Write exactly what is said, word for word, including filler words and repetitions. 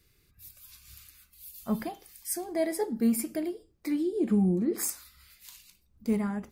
Okay, so there is a basically three rules. There are